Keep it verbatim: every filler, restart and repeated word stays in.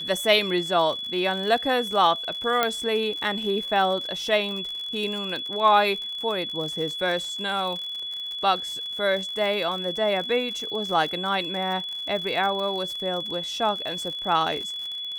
the same result. The onlookers laughed uproariously, and he felt ashamed, he knew not why, for it was his first snow. Buck's first day on the Daya beach was like a nightmare. Every hour was filled with shock and surprise.